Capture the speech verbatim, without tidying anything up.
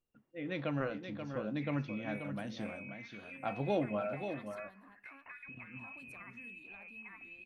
那那哥们儿那哥们儿那哥们儿挺厉害的，我蛮喜欢的蛮喜欢的啊。不过我不过我。他他他会讲日语、拉丁语、